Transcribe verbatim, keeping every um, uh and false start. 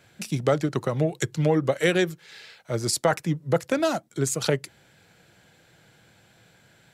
קיבלתי אותו כאמור אתמול בערב, אז הספקתי בקטנה לשחק